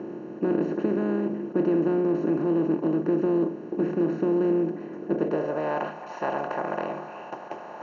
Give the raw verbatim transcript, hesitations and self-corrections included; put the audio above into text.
Mae'r ysgrifau wedi ymddangos yng ngholofn olygyddol wythnosol y byddeddwyr ser yn Cymru.